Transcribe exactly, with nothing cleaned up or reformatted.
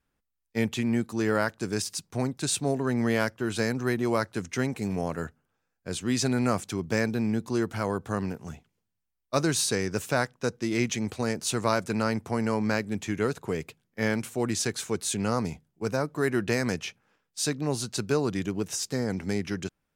Anti-nuclear activists point to smoldering reactors and radioactive drinking water as reason enough to abandon nuclear power permanently. Others say the fact that the aging plant survived a nine point oh magnitude earthquake and forty-six foot tsunami without greater damage signals its ability to withstand major disasters.